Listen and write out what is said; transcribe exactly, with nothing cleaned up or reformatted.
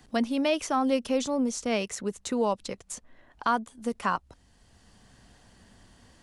When he makes only occasional mistakes with two objects, add the cap.